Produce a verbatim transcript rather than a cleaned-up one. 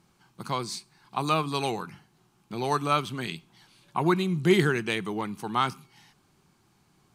because I love the Lord. The Lord loves me. I wouldn't even be here today if it wasn't for my